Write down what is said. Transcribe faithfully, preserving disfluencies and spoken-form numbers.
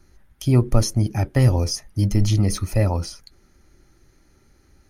Kio post ni aperos, ni de ĝi ne suferos.